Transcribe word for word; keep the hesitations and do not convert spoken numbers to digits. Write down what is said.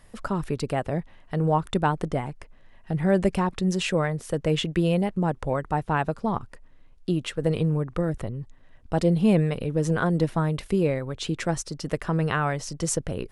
of coffee together and walked about the deck, and heard the captain's assurance that they should be in at Mudport by five o'clock, each with an inward burthen, but in him it was an undefined fear which he trusted to the coming hours to dissipate